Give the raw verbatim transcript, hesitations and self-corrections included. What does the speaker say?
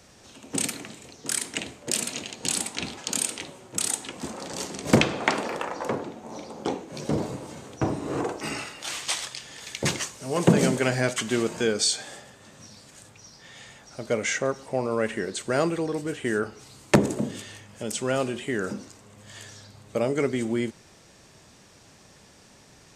One thing I'm going to have to do with this, I've got a sharp corner right here. It's rounded a little bit here, and it's rounded here, but I'm going to be weaving